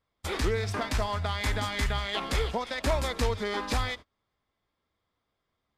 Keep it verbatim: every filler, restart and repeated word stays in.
Respect all die, die, die. Won't they cover to the China?